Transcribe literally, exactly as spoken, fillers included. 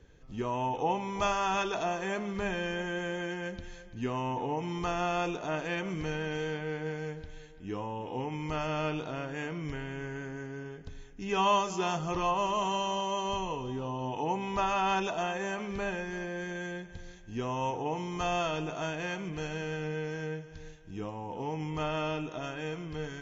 يا أم الأئمة يا أم الأئمة يا أم الأئمة يا زهراء يا أم الأئمة يا أم الأئمة يا أم الأئمة